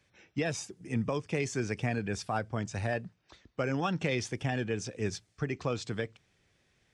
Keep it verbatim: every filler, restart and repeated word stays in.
Yes, in both cases, a candidate is five points ahead. But in one case, the candidate is, is pretty close to victory.